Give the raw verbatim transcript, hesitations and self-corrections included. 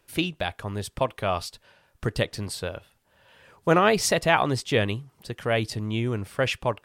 feedback on this podcast, Protect and Serve. When I set out on this journey to create a new and fresh podcast